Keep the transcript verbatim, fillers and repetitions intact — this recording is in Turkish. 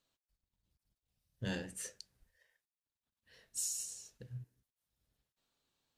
Evet. S-